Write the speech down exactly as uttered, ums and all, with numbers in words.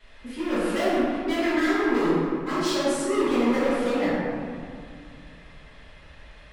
If you're afraid, never mind me. I shall see again another fair.